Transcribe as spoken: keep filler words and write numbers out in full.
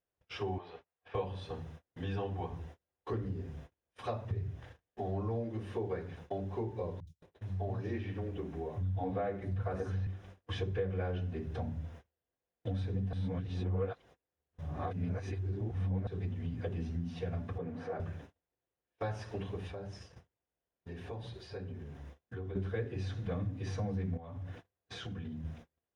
Chose, force, mise en bois. Cogner, frapper, en longue forêt, en cohorte, en légion de bois, en vague traversée, où se perd l'âge des temps. On se met à son lit, se voilà. Ah, mais assez au fond se réduit à des initiales imprononçables. Face contre face, les forces s'annulent. Le retrait est soudain et sans émoi, s'oublie.